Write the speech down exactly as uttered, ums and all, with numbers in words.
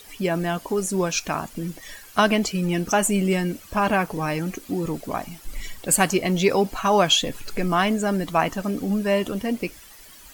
vier Mercosur-Staaten, Argentinien, Brasilien, Paraguay und Uruguay. Das hat die N G O PowerShift gemeinsam mit weiteren Umwelt- und Entwicklungs